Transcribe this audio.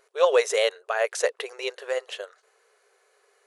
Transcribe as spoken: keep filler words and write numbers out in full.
We always end by accepting the intervention.